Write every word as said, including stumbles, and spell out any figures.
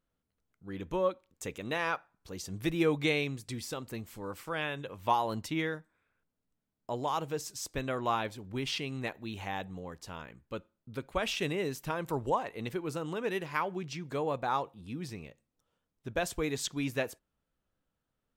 Read a book, take a nap, play some video games, do something for a friend, volunteer. A lot of us spend our lives wishing that we had more time. But the question is, time for what? And if it was unlimited, how would you go about using it? The best way to squeeze that